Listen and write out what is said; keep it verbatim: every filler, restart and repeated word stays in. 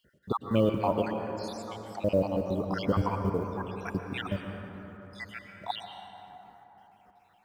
don't know about like fall, I don't know.